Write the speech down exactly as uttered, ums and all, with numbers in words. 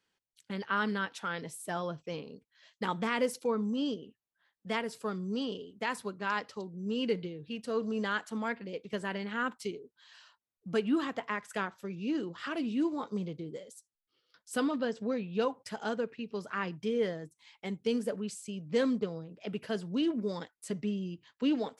and I'm not trying to sell a thing. Now that is for me. That is for me. That's what God told me to do. He told me not to market it because I didn't have to. But you have to ask God for you. How do you want me to do this? Some of us, we're yoked to other people's ideas and things that we see them doing. And because we want to be, we want